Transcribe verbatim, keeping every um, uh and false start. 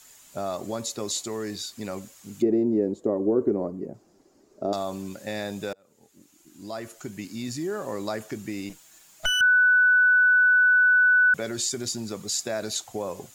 uh, once those stories, you know, get in you and start working on you. Um, and uh, life could be easier, or life could be better citizens of a status quo.